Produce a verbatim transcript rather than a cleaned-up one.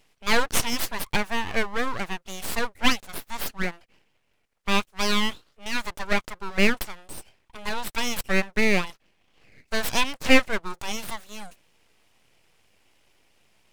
No place was ever or will ever be so bright as this one. Back there, near the Delectable Mountains, in those days gone by, those incomparable days of youth.